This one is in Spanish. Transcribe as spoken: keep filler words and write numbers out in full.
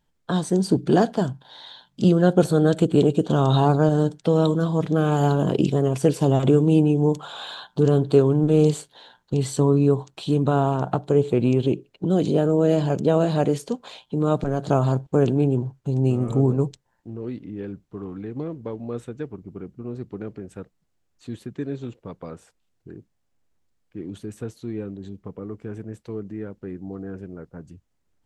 hacen su plata. Y una persona que tiene que trabajar eh, toda una jornada y ganarse el salario mínimo durante un mes, es obvio quién va a preferir, no, yo ya no voy a dejar, ya voy a dejar esto y me voy a poner a trabajar por el mínimo. Pues Claro, ninguno. no, y, y el problema va aún más allá, porque por ejemplo uno se pone a pensar, si usted tiene sus papás, ¿sí? Que usted está estudiando y sus papás lo que hacen es todo el día pedir monedas en la calle,